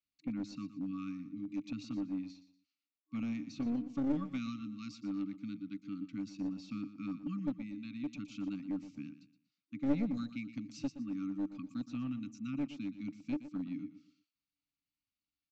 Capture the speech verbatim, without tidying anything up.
get ourselves why, and we'll get to some of these. But I, so for more valid and less valid, I kind of did a contrasting list. So uh, one would be, and Eddie, you touched on that, your fit. Like, are you working consistently out of your comfort zone and it's not actually a good fit for you?